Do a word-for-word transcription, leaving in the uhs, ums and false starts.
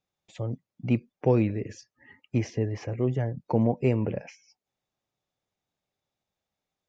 Son diploides y se desarrollan como hembras.